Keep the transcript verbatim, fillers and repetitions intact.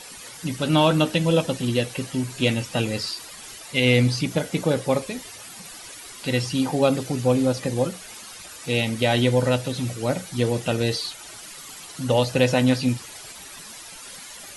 y pues no, no tengo la facilidad que tú tienes tal vez. Eh, sí practico deporte, crecí jugando fútbol y básquetbol, eh, ya llevo rato sin jugar, llevo tal vez dos, tres años sin